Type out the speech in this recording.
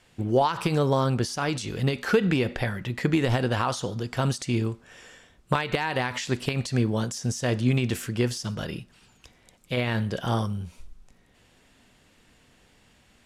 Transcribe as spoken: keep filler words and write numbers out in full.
walking along beside you. And it could be a parent. It could be the head of the household that comes to you. My dad actually came to me once and said, you need to forgive somebody. And um,